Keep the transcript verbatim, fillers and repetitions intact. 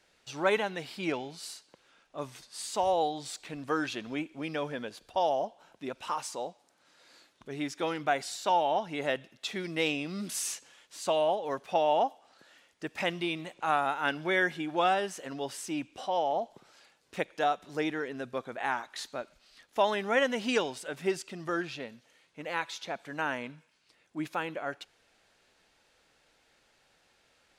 right on the heels of Saul's conversion. We, we know him as Paul, the apostle, but he's going by Saul. He had two names, Saul or Paul, depending uh, on where he was, and we'll see Paul picked up later in the book of Acts. But following right on the heels of his conversion in Acts chapter nine, we find our